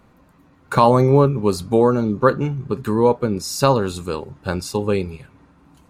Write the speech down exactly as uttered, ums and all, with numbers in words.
Collingwood was born in Britain but grew up in Sellersville, Pennsylvania.